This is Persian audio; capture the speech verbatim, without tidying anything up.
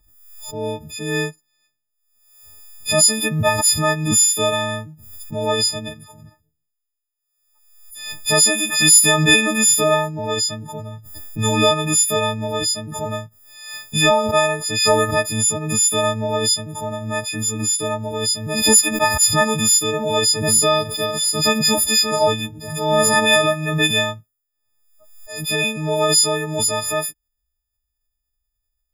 کسی بحثم دوست دارم مقایسه نمی‌کنم. کسی کریستیانو رو دوست دارم مقایسه می‌کنم. نولان رو دوست دارم مقایسه می‌کنم. یا ریچارد پاتینسون رو دوست دارم مقایسه می‌کنم. متریکس رو دوست دارم مقایسه می‌کنم. کسی بحثم رو دوست داره مقایسه نمی‌کنم. کسی جفتشون عالی بودن. آدم الان نمیگم اینکه این مقایسه‌های مزخرف